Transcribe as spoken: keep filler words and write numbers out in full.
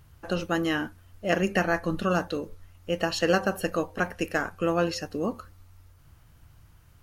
gatoz baina herritarrak kontrolatu eta zelatatzeko praktika globalizatuok?